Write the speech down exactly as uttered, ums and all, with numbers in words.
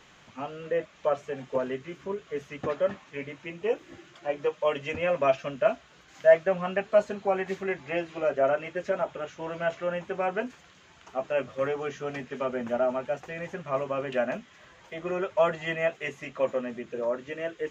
Hundred percent কোয়ালিটিফুল AC cotton three D প্রিন্টের একদম original ভার্সনটা। একদম হান্ড্রেড পার্সেন্ট কোয়ালিটিফুলের ড্রেসগুলো যারা নিতে চান আপনারা শোরুমে আসলেও নিতে পারবেন, আপনারা ঘরে বসেও নিতে পারবেন। যারা আমার কাছ থেকে নিয়েছেন ভালোভাবে জানেন এগুলো হলো অরিজিনাল এসি কটনের ভিতরে, অরিজিনাল